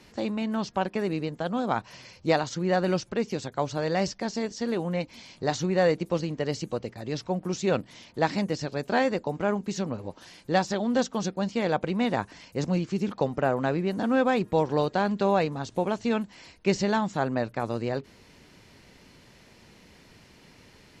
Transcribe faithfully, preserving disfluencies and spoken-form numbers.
hay menos parque de vivienda nueva y a la subida de los precios a causa de la escasez se le une la subida de tipos de interés hipotecarios. Conclusión, la gente se retrae de comprar un piso nuevo. La segunda es consecuencia de la primera. Es muy difícil comprar una vivienda nueva y por lo tanto hay más población que se lanza al mercado de alquiler.